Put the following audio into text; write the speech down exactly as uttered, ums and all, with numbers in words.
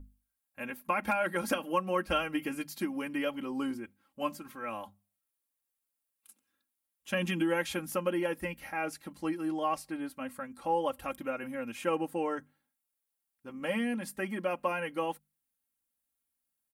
And if my power goes out one more time because it's too windy, I'm going to lose it once and for all. Changing direction. Somebody I think has completely lost it is my friend Cole. I've talked about him here on the show before. The man is thinking about buying a golf.